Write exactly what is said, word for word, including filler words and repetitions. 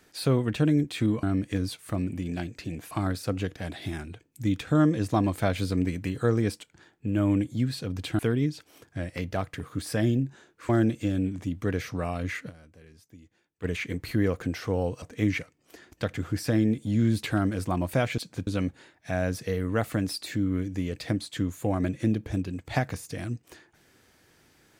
So returning to um, is from the nineteenth, our subject at hand. The term Islamofascism, the, the earliest known use of the term thirties, uh, a Doctor Hussein, born in the British Raj, uh, that is the British imperial control of Asia. Doctor Hussein used the term Islamofascism as a reference to the attempts to form an independent Pakistan.